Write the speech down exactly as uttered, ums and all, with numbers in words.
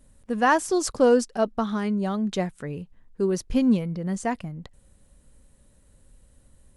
The vassals closed up behind young Geoffrey, who was pinioned in a second.